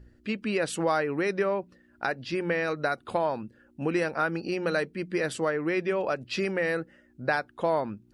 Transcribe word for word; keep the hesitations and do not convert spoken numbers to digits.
p p s y radio at gmail dot com. Muli ang aming email ay p p s y radio at gmail dot com.